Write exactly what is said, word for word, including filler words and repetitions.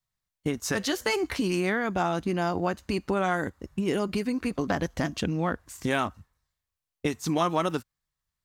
It's a- but just being clear about, you know, what people are, you know, giving people that attention works. Yeah. It's one, one of the